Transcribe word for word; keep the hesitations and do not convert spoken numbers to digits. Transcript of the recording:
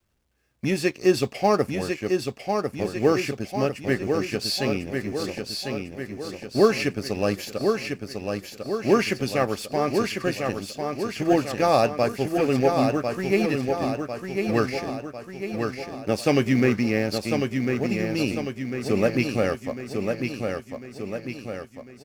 Music is a part of music worship. is a part of music. Worship is, is much bigger than just singing. Worship is singing. Worship is a lifestyle. Worship is a lifestyle. Worship is our response. Worship is our response towards God by fulfilling what we were created. What we were created. Worship. Worship. Now, some of you may be asking. Some of you may be asking. Some of you may. So let me clarify. So let me clarify. So let me clarify.